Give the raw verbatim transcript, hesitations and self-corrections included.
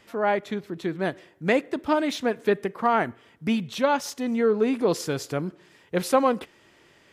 for eye, tooth for tooth. Man, make the punishment fit the crime. Be just in your legal system. If someone